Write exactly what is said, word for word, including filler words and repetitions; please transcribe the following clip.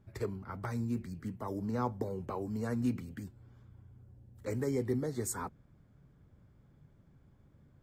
tem abanye bibi ba omi abon ba omi anye bibi. And then the measures are